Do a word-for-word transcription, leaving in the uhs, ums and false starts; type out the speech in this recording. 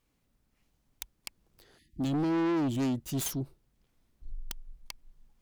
Memang yei tisu.